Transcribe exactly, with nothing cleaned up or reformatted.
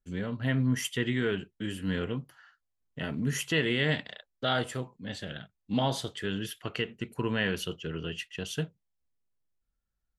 üzmüyorum hem müşteriyi ö- üzmüyorum. Yani müşteriye daha çok mesela mal satıyoruz biz paketli kuru meyve satıyoruz açıkçası.